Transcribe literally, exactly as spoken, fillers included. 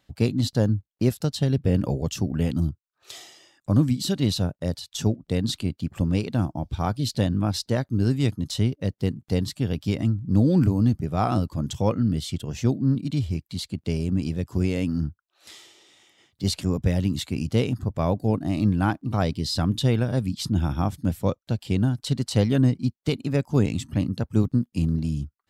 Afghanistan, efter Taliban overtog landet. Og nu viser det sig, at to danske diplomater og Pakistan var stærkt medvirkende til, at den danske regering nogenlunde bevarede kontrollen med situationen i de hektiske dage med evakueringen. Det skriver Berlingske i dag på baggrund af en lang række samtaler, avisen har haft med folk, der kender til detaljerne i den evakueringsplan, der blev den endelige.